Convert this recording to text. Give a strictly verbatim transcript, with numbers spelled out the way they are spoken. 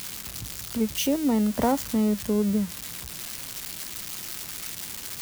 включи майнкрафт на ютубе